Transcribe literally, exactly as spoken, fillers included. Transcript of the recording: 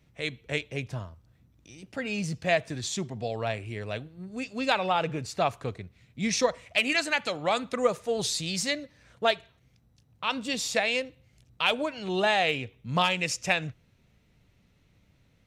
Hey, hey, hey, Tom. Pretty easy path to the Super Bowl right here. Like, we, we got a lot of good stuff cooking. You sure? And he doesn't have to run through a full season. Like, I'm just saying, I wouldn't lay minus ten